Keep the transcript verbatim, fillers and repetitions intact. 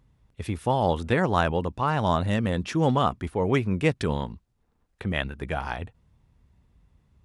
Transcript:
If he falls, they're liable to pile on him and chew him up before we can get to him," commanded the guide.